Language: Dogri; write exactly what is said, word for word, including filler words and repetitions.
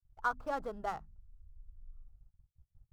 आखेआ जंदा ऐ।